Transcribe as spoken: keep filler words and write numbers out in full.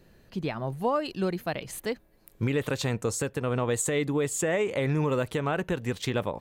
Chiediamo, voi lo rifareste? milletrecento sette nove nove sei due sei è il numero da chiamare per dirci la vostra.